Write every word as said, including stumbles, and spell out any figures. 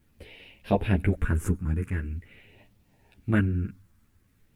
เขาผ่านทุกข์ผ่านสุขมาด้วยกันมัน